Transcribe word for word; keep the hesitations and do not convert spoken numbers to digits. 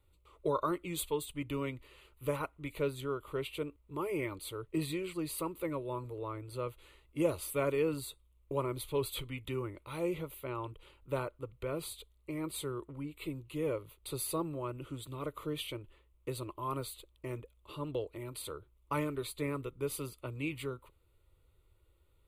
Or aren't you supposed to be doing that because you're a Christian? My answer is usually something along the lines of, yes, that is what I'm supposed to be doing. I have found that the best answer we can give to someone who's not a Christian is an honest and humble answer. I understand that this is a knee-jerk